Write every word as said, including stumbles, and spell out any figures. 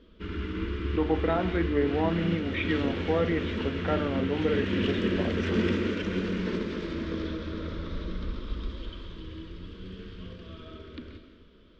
Dopo pranzo i due uomini uscirono fuori e si collocarono all'ombra del chiuso selvaggio.